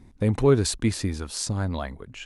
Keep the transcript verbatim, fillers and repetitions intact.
They employed a species of sign language